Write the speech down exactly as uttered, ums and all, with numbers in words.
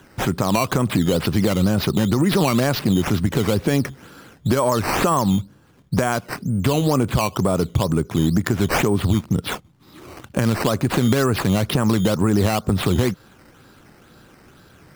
So, Tom, I'll come to you guys if you got an answer. Now, the reason why I'm asking this is because I think there are some that don't want to talk about it publicly because it shows weakness. And it's like, it's embarrassing. I can't believe that really happened. So, hey,